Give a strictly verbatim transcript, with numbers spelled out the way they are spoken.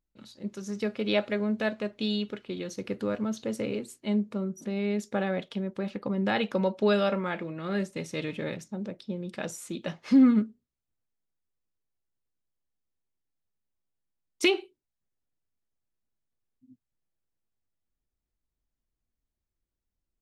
No sé. Entonces yo quería preguntarte a ti, porque yo sé que tú armas P Cs, entonces para ver qué me puedes recomendar y cómo puedo armar uno desde cero yo estando aquí en mi casita. Sí,